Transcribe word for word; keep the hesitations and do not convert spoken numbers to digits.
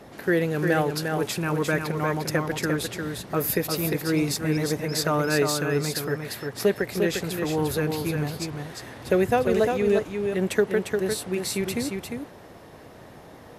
creating a melt, which now we're back to normal temperatures of fifteen degrees and everything's solid ice, so it makes for slippery conditions for wolves and humans. So we thought we'd let you interpret this week's YouTube.